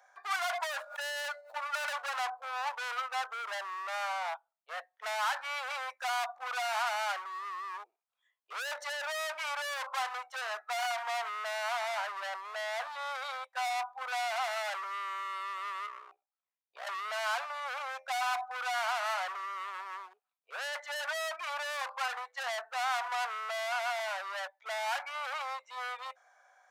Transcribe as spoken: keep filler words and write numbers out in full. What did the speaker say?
కులకొస్తే కుండలు గలకు దొంగదురన్న ఎట్లాగి కాపురాని ఏ చెరోగిరో పని చేద్దామన్నా ఎన్నాలి కాపురాని ఎన్నాలి కాపురాని ఏ చెరోగిరో పని చేద్దామన్నా ఎట్లాగి జీవి